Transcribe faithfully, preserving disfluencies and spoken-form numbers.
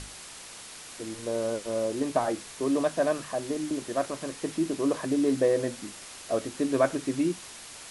ال- اللي انت عايزه، تقول له مثلا حلل لي، تبعت له مثلا اكسل شيت وتقول له حلل لي البيانات دي، او تكتب له، تبعت له سي في